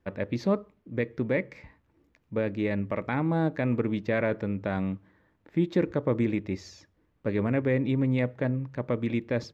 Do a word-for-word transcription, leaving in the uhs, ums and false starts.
Episode back to back. Bagian pertama akan berbicara tentang future capabilities. Bagaimana B N I menyiapkan kapabilitas